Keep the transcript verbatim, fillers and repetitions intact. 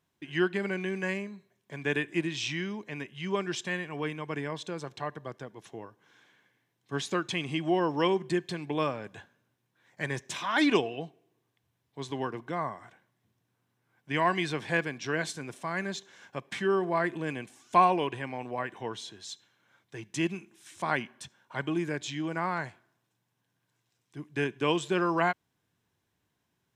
that you're given a new name and that it, it is you and that you understand it in a way nobody else does. I've talked about that before. Verse thirteen, he wore a robe dipped in blood, and his title was the Word of God. The armies of heaven, dressed in the finest of pure white linen, followed him on white horses. They didn't fight. I believe that's you and I. The, the, those that are wrapped